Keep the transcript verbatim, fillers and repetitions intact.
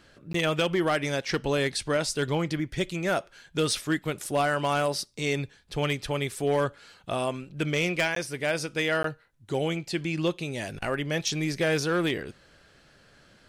you know, they'll be riding that triple A Express. They're going to be picking up those frequent flyer miles in twenty twenty-four. Um, the main guys, the guys that they are going to be looking at, I already mentioned these guys earlier.